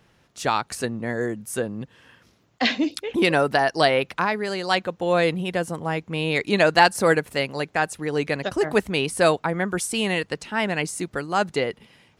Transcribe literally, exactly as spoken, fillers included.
jocks and nerds and, you know, that like, I really like a boy and he doesn't like me, or, you know, that sort of thing. Like, that's really going to sure. click with me. So I remember seeing it at the time and I super loved it.